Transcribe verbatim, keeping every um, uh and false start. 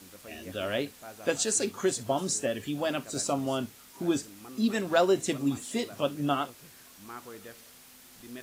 All right? That's just like Chris Bumstead. If he went up to someone who was even relatively fit but not